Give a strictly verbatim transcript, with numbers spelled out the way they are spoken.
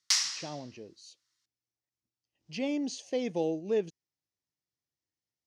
challenges. James Favell lives